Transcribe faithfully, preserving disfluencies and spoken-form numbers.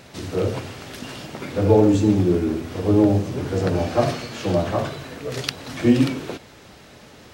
D'abord l'usine de Renault de Casablanca, Chomaka, puis